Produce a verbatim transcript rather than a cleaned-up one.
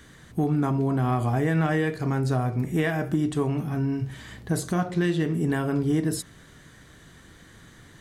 Om Namo Narayanaaya kann man sagen, Ehrerbietung an das Göttliche im Inneren jedes